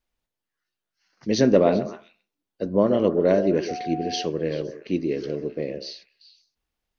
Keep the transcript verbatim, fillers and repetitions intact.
Més endavant, Edmond elaborà diversos llibres sobre orquídies europees.